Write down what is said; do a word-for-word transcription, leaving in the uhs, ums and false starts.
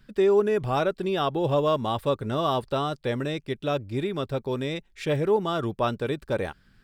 તેઓને ભારતની આબોહવા માફક ન આવતાં તેમણે કેટલાક ગિરિમથકોને શહેરોમાં રૂપાંતરિત કર્યાં.